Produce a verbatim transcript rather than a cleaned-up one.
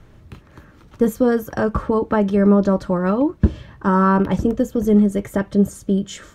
This was a quote by Guillermo del Toro. Um, I think this was in his acceptance speech